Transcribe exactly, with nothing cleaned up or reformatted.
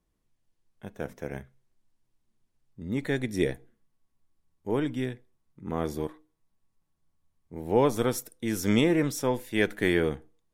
От автора. Никогде. Ольге Мазур. Возраст измерим салфеткою,